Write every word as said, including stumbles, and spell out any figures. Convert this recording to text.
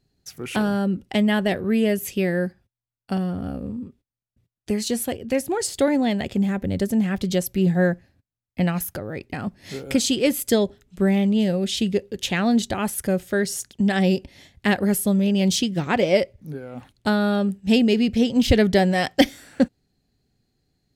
That's for sure. Um, and now that Rhea's here, um, there's just like, there's more storyline that can happen. It doesn't have to just be her and Asuka right now. Because yeah. she is still brand new. She g- challenged Asuka first night at WrestleMania and she got it. Yeah. Um. Hey, maybe Peyton should have done that.